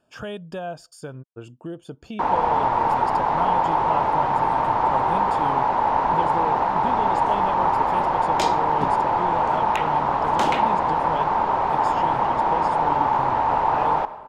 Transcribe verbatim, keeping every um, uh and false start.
trade desks and there's groups of people and there's these technology platforms that you can plug into. And there's the Google Display Networks, the Facebooks of the world, Taboola, Outbrain, but there's all these different exchanges, places where you can buy